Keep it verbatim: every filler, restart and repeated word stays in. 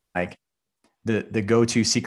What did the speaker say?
like the the go-to secret